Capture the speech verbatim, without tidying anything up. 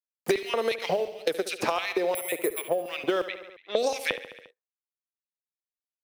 They want to make a home, if it's a tie, they want to make it a home run derby. Love it.